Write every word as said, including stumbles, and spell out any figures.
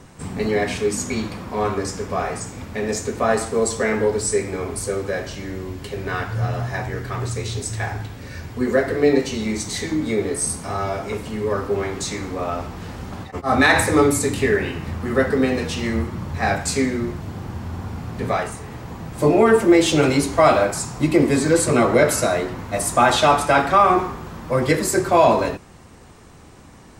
and you actually speak on this device. And this device will scramble the signal so that you cannot uh, have your conversations tapped. We recommend that you use two units uh, if you are going to uh, uh, maximum security. We recommend that you have two devices. For more information on these products, you can visit us on our website at spy shops dot com or give us a call at